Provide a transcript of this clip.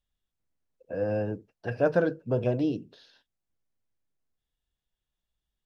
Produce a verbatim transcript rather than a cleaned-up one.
آه، دكاترة مجانين.